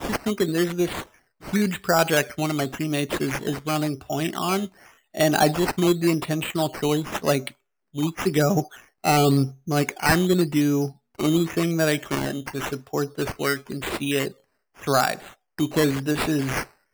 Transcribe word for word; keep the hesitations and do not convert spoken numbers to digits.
just thinking there's this huge project one of my teammates is, is running point on, and I just made the intentional choice like weeks ago. Um, like I'm going to do anything that I can to support this work and see it thrive, because this is